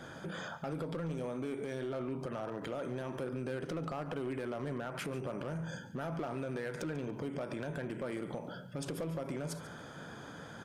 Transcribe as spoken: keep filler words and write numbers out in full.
அதுக்கப்புறம் நீங்கள் வந்து எல்லாம் லூட் பண்ண ஆரம்பிக்கலாம். நான் இப்போ இந்த இடத்துல காட்டுற வீடு எல்லாமே மேப் ஷோன் பண்ணுறேன். மேப்பில் அந்தந்த இடத்துல நீங்கள் போய் பார்த்தீங்கன்னா கண்டிப்பாக இருக்கும். ஃபர்ஸ்ட் ஆஃப் ஆல் பார்த்தீங்கன்னா